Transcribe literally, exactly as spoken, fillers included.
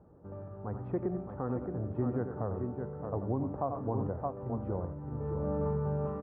My chicken, turnip and ginger curry, a one-pot wonder. Enjoy.